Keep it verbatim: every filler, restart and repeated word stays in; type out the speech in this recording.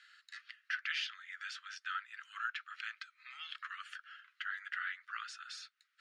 Traditionally, this was done in order to prevent mold growth during the drying process.